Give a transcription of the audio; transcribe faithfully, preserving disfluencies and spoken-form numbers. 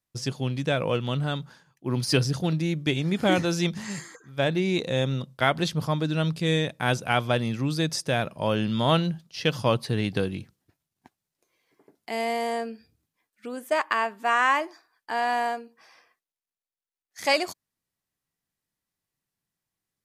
سیاسی خوندی در آلمان هم علوم سیاسی خوندی، به این میپردازیم. ولی قبلش میخوام بدونم که از اولین روزت در آلمان چه خاطره‌ای داری؟ روز اول خیلی